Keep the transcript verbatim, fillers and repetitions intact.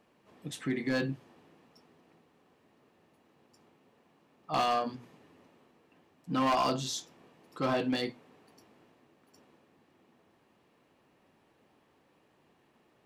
Looks pretty good. Um, no, I'll just go ahead and make